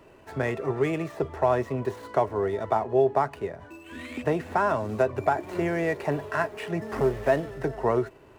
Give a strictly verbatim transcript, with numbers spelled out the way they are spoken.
made a really surprising discovery about Wolbachia. They found that the bacteria can actually prevent the growth